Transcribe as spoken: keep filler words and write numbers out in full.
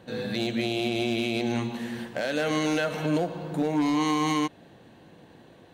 ألم نخلقكم